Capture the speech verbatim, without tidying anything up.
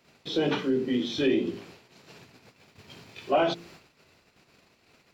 century B C. Last